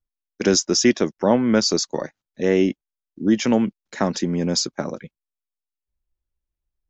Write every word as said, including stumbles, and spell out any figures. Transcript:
It is the seat of Brome-Missisquoi, a regional county municipality.